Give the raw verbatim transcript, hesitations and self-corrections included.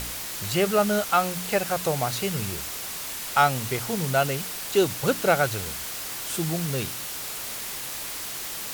जेब्लानो आं खेरखाथ' मासे नुयो, आं बेखौ नुनानै जोबोद रागा जोङो। (सुबुं नै)